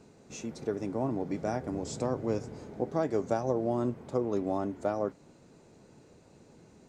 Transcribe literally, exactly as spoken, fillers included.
sheets, get everything going, and we'll be back, and we'll start with, we'll probably go Valor one, Totally one, Valor